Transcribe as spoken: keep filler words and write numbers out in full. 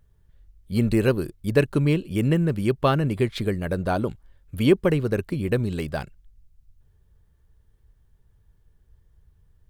இன்றிரவு இதற்குமேல் என்னென்ன வியப்பான நிகழ்ச்சிகள் நடந்தாலும் வியப்படைவதற்கு இடமில்லைதான்.